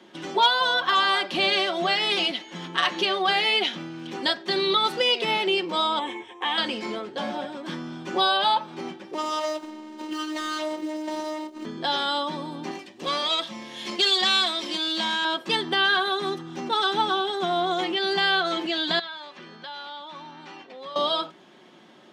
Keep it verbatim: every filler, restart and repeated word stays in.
Whoa, I can't wait, I can't wait. Nothing moves me anymore. I need your love. Whoa, whoa, love, love, oh, your love, your love, your love, oh, your love, your love, your love, oh.